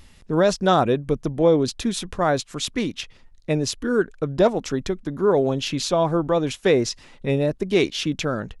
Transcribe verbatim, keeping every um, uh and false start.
The rest nodded, but the boy was too surprised for speech, and the spirit of deviltry took the girl when she saw her brother's face, and at the gate she turned.